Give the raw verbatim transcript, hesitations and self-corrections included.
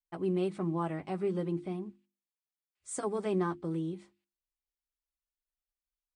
that we made from water every living thing? So will they not believe?